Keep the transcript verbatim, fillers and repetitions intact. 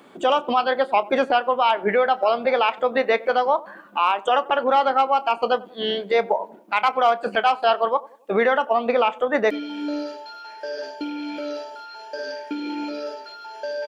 চলো তোমাদেরকে সবকিছু শেয়ার করবো, আর ভিডিওটা প্রথম থেকে লাস্ট অবধি দেখতে থাকো। আর চড়ক পাড়ে ঘোরাও দেখাবো, তার সাথে যে কাটা পোড়া হচ্ছে সেটাও শেয়ার করবো। তো ভিডিওটা প্রথম থেকে লাস্ট অবধি দেখ।